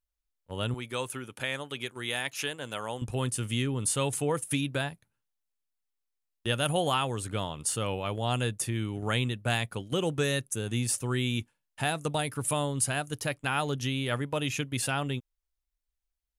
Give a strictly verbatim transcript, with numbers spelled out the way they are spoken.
Well, then we go through the panel to get reaction and their own points of view and so forth, feedback. Yeah, that whole hour's gone, so I wanted to rein it back a little bit. Uh, these three have the microphones, have the technology. Everybody should be sounding